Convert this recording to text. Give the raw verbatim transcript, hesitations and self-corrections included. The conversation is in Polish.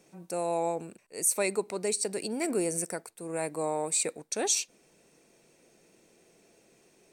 do swojego podejścia do innego języka, którego się uczysz.